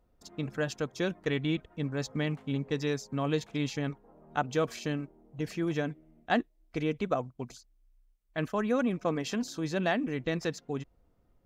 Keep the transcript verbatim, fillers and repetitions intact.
infrastructure, credit, investment, linkages, knowledge creation, absorption, diffusion, and creative outputs. And for your information, Switzerland retains its position